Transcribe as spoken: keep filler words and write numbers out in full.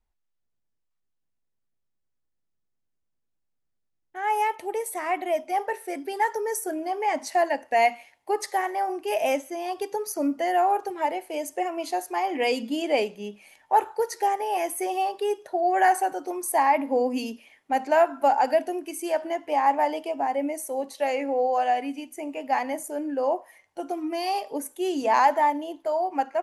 हाँ यार, थोड़े सैड रहते हैं पर फिर भी ना तुम्हें सुनने में अच्छा लगता है। कुछ गाने उनके ऐसे हैं कि तुम सुनते रहो और तुम्हारे फेस पे हमेशा स्माइल रहेगी ही रहेगी। और कुछ गाने ऐसे हैं कि थोड़ा सा तो तुम सैड हो ही। मतलब अगर तुम किसी अपने प्यार वाले के बारे में सोच रहे हो और अरिजीत सिंह के गाने सुन लो तो तुम्हें उसकी याद आनी तो मतलब